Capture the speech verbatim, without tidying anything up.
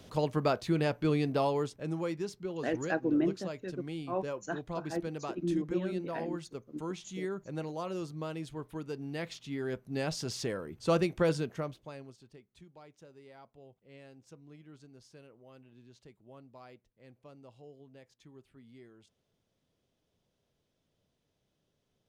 called for about two and a half billion dollars. And the way this bill is written, it looks like to me that we'll probably spend about two billion dollars the first year, and then a lot of those monies were for the next year if necessary. So I think President Trump's plan was to take two bites out of the apple, and some leaders in the Senate wanted to just take one bite and fund the whole next two or three years.